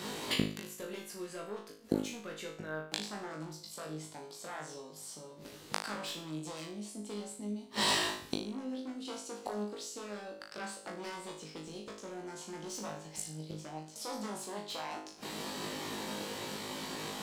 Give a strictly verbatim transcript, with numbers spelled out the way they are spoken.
представлять свой завод очень почетно. Мы с вами родным специалистом сразу с хорошими идеями, с интересными. И мы примем участие в конкурсе. Как раз одна из этих идей, которые у нас могли себя так реализовать. Создал свой чат.